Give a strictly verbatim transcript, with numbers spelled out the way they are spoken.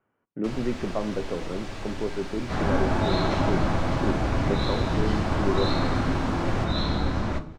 Ludwig van Beethoven compose dodici variazioni su "The Song in Europe".